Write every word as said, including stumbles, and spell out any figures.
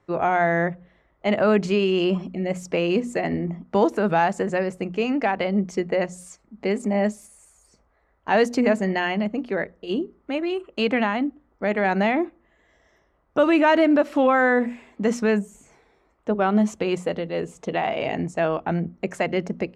who are an O G in this space. And both of us, as I was thinking, got into this business. I was two thousand nine. I think you were eight, maybe eight or nine, right around there. But we got in before this was the wellness space that it is today. And so I'm excited to pick